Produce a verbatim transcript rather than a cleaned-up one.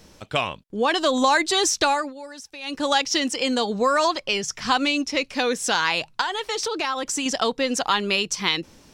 One of the largest Star Wars fan collections in the world is coming to Cosi. Unofficial Galaxies opens on May tenth.